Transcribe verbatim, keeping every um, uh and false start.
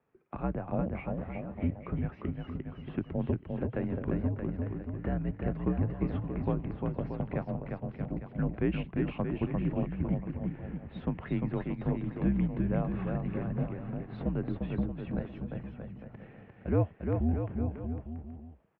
Radarange est commercialisé. Cependant, sa taille imposante d'un mètre quatre-vingts et son poids de trois cent quarante l'empêche d'être un produit grand public. Son prix exorbitant de deux mille dollars son adoption. Alors, alors, alors, alors,